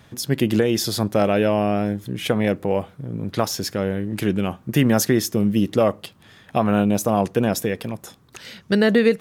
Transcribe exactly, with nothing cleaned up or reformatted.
Inte så mycket glaze och sånt där. Jag kör mer på de klassiska kryddorna. Timjanskvist och en vitlök använder jag nästan alltid när jag steker något. Men när du vill